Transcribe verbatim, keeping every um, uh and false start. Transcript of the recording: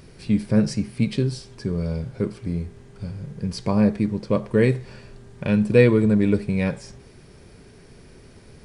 a few fancy features to uh, hopefully uh, inspire people to upgrade. And today we're going to be looking at